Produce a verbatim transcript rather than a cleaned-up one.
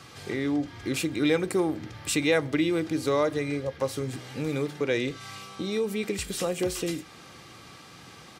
Eu, eu, cheguei, eu lembro que eu cheguei a abrir o episódio, aí passou um minuto por aí, e eu vi aqueles personagens, eu achei...